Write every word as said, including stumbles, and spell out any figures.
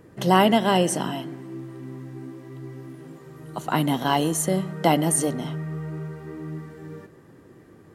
kleine Reise ein. Auf eine Reise deiner Sinne.